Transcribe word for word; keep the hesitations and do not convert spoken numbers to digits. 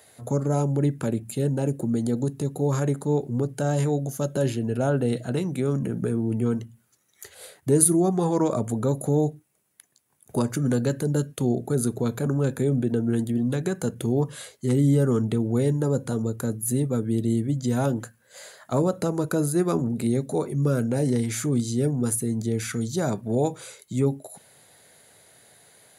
Kora muri parike nari kumenya gute ko hariko umutahe wo gufata General Alenguiyome Bunyoni. Desire Uwamahoro avuga ko kuwa cumi na gatandatu ukwezi kwa kane umwaka w'ibihumbi na mirongo ibiri na gatatu yari yarondewe n'abatamakazi babiri b'igihanga. Abo batamakazi bamubwiye ko Imana yahishuye mu masengesho yabo yo